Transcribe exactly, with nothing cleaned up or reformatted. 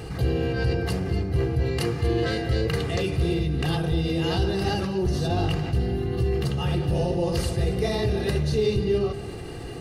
Egin harrian arusa, ai pobos tekerre txino.